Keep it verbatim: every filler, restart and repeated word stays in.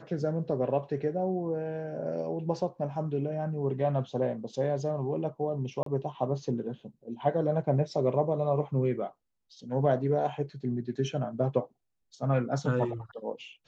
زي ما انت جربت كده واتبسطنا الحمد لله يعني ورجعنا بسلام. بس هي زي ما بقول لك هو المشوار بتاعها بس اللي رخم. الحاجه اللي انا كان نفسي اجربها ان انا اروح نويبع، بس نويبع دي بقى حته المديتيشن عندها تحفه، بس انا للاسف ما ايوه. جربتهاش.